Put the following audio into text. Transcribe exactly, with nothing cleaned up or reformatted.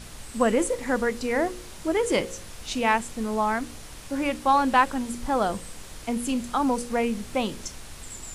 "What is it, Herbert dear? What is it?" she asked in alarm, for he had fallen back on his pillow, and seemed almost ready to faint.